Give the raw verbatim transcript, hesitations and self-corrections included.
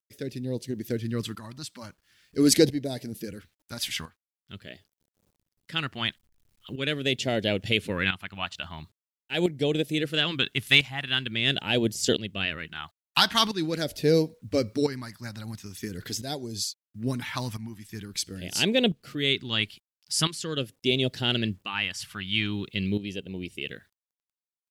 thirteen year olds are going to be thirteen year olds regardless, but it was good to be back in the theater. That's for sure. Okay. Counterpoint. Whatever they charge, I would pay for it right now if I could watch it at home. I would go to the theater for that one, but if they had it on demand, I would certainly buy it right now. I probably would have too, but boy, am I glad that I went to the theater because that was one hell of a movie theater experience. Okay, I'm going to create like some sort of Daniel Kahneman bias for you in movies at the movie theater.